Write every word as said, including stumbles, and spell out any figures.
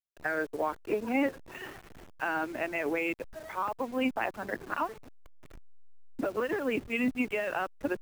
I was walking it, um, and it weighed probably five hundred pounds. But literally, as soon as you get up to the